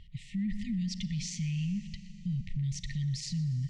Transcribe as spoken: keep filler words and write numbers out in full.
A fruit there was to be saved, hope must come soon.